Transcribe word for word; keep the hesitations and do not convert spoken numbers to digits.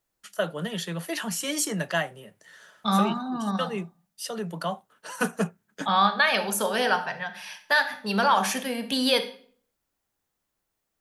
在国内是一个非常先进的概念，所以效哦。率效率不高。哦，那也无所谓了，反正那你们老师对于毕业